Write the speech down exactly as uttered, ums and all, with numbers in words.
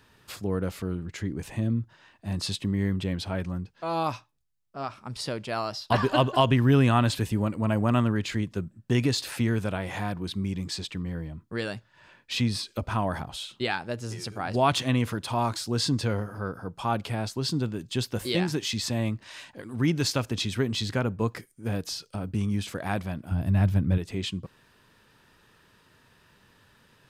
Florida for a retreat with him and Sister Miriam James Heidland. Oh, oh I'm so jealous. I'll be, I'll, I'll be really honest with you. When, when I went on the retreat, the biggest fear that I had was meeting Sister Miriam. Really? She's a powerhouse. Yeah, that doesn't surprise me. Watch any of her talks, listen to her her, her podcast, listen to the just the things yeah. that she's saying, read the stuff that she's written. She's got a book that's uh, being used for Advent, uh, an Advent meditation book.